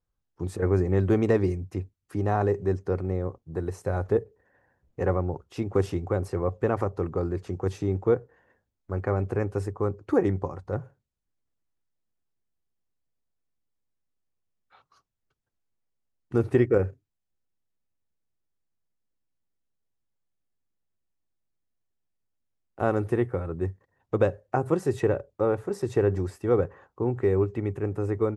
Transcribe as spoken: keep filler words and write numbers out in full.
Funziona così, nel duemilaventi, finale del torneo dell'estate, eravamo cinque a cinque, anzi avevo appena fatto il gol del cinque a cinque, mancavano trenta secondi. Tu eri in porta? Non ti ricordi? Ah, non ti ricordi? Vabbè, ah, forse c'era vabbè, forse c'era Giusti, vabbè, comunque ultimi trenta secondi